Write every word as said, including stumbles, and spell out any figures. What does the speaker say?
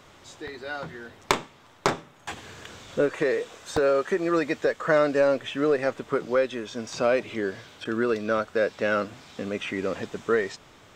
stays out here. Okay, so couldn't really get that crown down because you really have to put wedges inside here to really knock that down and make sure you don't hit the brace.